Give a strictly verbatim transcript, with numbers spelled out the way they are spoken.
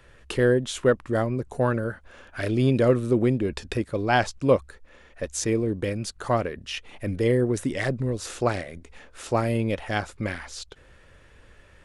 Carriage swept round the corner. I leaned out of the window to take a last look at Sailor Ben's cottage, and there was the Admiral's flag flying at half-mast.